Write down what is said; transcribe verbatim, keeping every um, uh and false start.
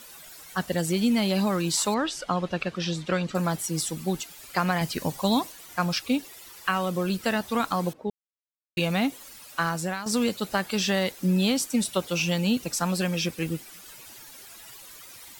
A teraz jediné jeho resource, alebo tak akože zdroj informácií sú buď kamaráti okolo, kamošky, alebo literatúra, alebo kultúrieme. A zrazu je to také, že nie je s tým stotožnený, tak samozrejme, že prídu